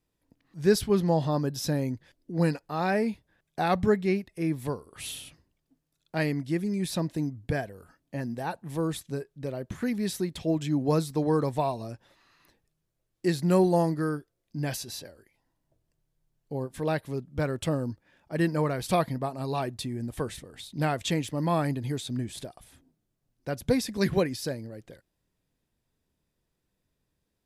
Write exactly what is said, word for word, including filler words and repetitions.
This was Muhammad saying, when I abrogate a verse, I am giving you something better. And that verse that, that I previously told you was the word of Allah is no longer necessary. Or for lack of a better term, I didn't know what I was talking about and I lied to you in the first verse. Now I've changed my mind and here's some new stuff. That's basically what he's saying right there.